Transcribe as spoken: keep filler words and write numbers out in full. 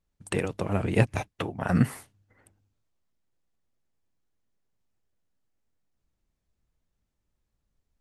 Pero toda la vida estás tú, man.